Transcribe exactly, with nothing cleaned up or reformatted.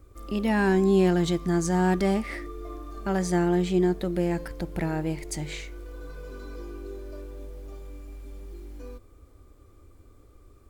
Ideální je ležet na zádech, ale záleží na tobě, jak to právě chceš.